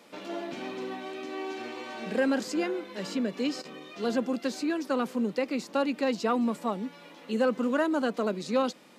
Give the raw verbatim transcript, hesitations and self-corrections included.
Remerciem, així mateix, les aportacions de la Fonoteca Històrica Jaume Font i del programa de televisió